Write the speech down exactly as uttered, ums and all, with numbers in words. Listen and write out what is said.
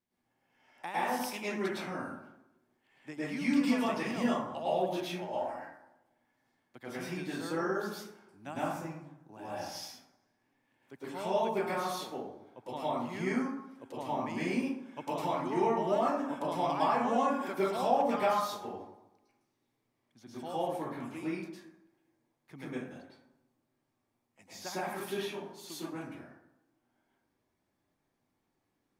Ask in return that you give unto him all that you are, because he deserves nothing less. The call of the gospel upon you, upon me, upon your one, upon my one, the call of the gospel is a call for complete commitment and sacrificial surrender.